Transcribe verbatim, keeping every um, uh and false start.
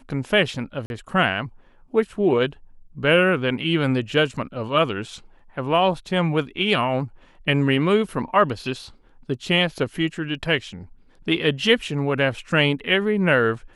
confession of his crime, which would, better than even the judgment of others, have lost him with Eon and removed from Arbaces the chance of future detection. The Egyptian would have strained every nerve